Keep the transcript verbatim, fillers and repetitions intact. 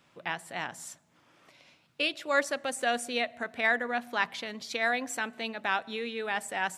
S S. Each worship associate prepared a reflection sharing something about U U S S